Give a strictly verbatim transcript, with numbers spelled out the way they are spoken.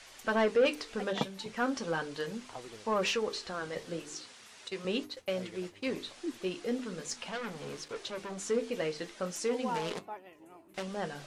but I begged permission to come to London, for a short time at least, to meet and refute the infamous calumnies which have been circulated concerning me in manner.